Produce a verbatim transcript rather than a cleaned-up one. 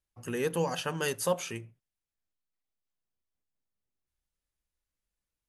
عقليته عشان ما يتصابش.